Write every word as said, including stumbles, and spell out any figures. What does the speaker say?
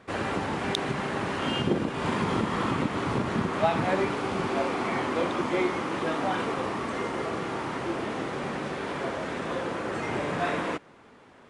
Black heavy? Go to the gate, jump on it.